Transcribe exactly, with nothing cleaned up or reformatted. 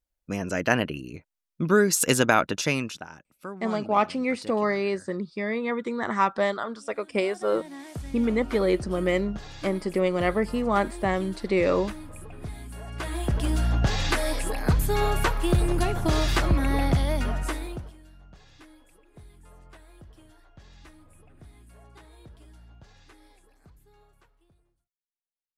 man's identity. Bruce is about to change that. For and like watching your stories and hearing everything that happened, I'm just like, okay, so he manipulates women into doing whatever he wants them to do.